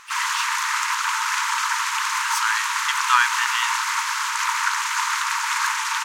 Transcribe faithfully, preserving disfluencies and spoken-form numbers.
So even though I've been in